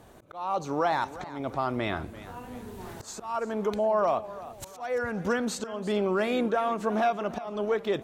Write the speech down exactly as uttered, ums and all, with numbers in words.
God's wrath coming upon man. Sodom and Gomorrah, fire and brimstone being rained down from heaven upon the wicked.